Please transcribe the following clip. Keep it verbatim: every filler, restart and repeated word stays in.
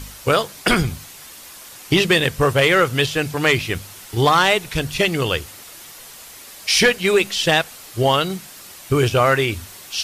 Well, he's been a purveyor of misinformation, lied continually. Should you accept one who has already